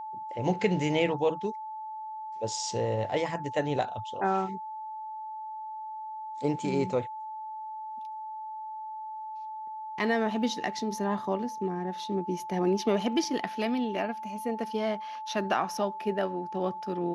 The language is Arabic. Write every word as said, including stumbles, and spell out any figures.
ممكن دينيرو برضو، بس آه، اي حد تاني لا بصراحة. اه. انتي ايه مم. طيب؟ انا ما بحبش الاكشن بصراحه خالص، ما اعرفش، ما بيستهونيش، ما بحبش الافلام اللي عرفت تحس انت فيها شد اعصاب كده وتوتر